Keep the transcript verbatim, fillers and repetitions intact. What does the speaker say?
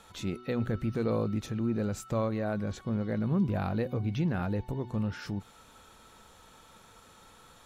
È un capitolo, dice lui, della storia della seconda guerra mondiale, originale e poco conosciuto.